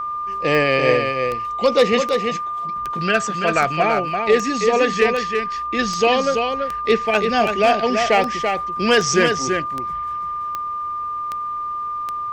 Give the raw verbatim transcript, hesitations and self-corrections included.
É, quando a gente, quando a gente começa a começa falar, a falar mal, mal, eles isolam a gente, gente, isola, isola e faz, e não, faz, lá, não, é um chato, é um chato. Um exemplo. Um exemplo.